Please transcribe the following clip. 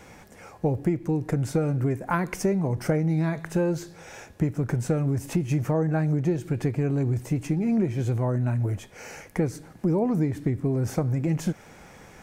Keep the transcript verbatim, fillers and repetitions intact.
or people concerned with acting or training actors, people concerned with teaching foreign languages, particularly with teaching English as a foreign language. Because with all of these people there's something interesting.